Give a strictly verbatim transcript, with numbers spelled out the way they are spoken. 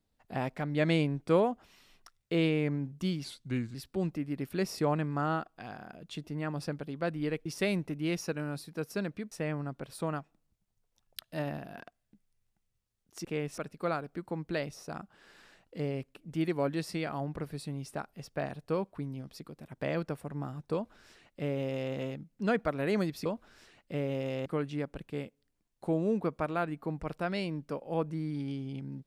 eh, cambiamento e di, di spunti di riflessione, ma eh, ci teniamo sempre a ribadire che si sente di essere in una situazione più, se è una persona eh, che è particolare, più complessa, eh, di rivolgersi a un professionista esperto, quindi un psicoterapeuta formato. Eh, noi parleremo di psico, eh, psicologia, perché comunque parlare di comportamento o di